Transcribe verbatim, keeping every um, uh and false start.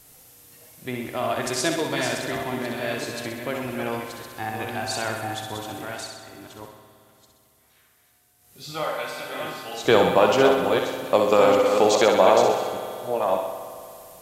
Being, uh, it's a simple band, it's three-point band heads, it's being pushed in the middle, and it has styrofoam supports on the rest. This is our estimated full-scale budget of the full-scale model. Hold on.